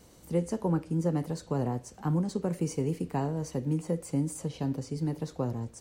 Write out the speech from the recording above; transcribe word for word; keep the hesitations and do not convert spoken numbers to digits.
tretze coma quinze metres quadrats, amb una superfície edificada de set mil set-cents seixanta-sis metres quadrats.